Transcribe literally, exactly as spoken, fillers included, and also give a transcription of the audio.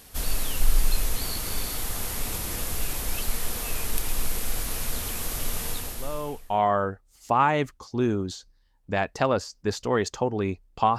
Below are five clues that tell us this story is totally possible.